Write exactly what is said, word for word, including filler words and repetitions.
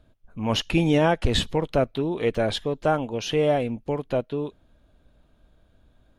Mozkinak esportatu eta askotan gosea inportatu